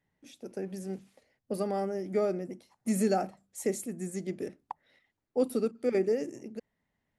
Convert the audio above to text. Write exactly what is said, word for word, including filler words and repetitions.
İşte tabii bizim o zamanı görmedik. Diziler, sesli dizi gibi. Oturup böyle